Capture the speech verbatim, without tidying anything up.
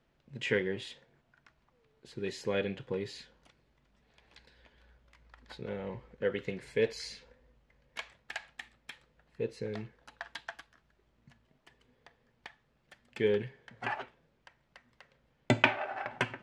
the triggers so they slide into place. So now everything fits, fits in good.